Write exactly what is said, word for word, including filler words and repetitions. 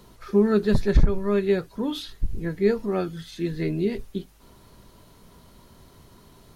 Шурӑ тӗслӗ «Шевроле Круз» йӗрке хуралҫисене ик.